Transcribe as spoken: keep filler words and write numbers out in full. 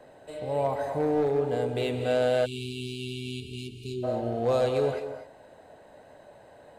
يفرحون بما آتوا